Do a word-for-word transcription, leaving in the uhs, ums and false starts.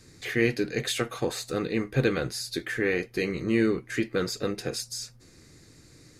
created extra cost and impediments to creating new treatments and tests.